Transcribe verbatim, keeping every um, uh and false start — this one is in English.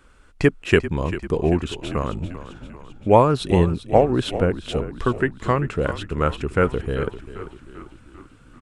Tip Chipmunk, the oldest son, was in all respects a perfect contrast to Master Featherhead.